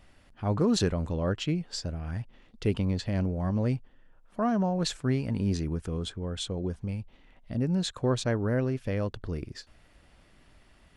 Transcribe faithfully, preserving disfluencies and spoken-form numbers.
"How goes it, Uncle Archie?" said I, taking his hand warmly, for I am always free and easy with those who are so with me, and in this course I rarely fail to please.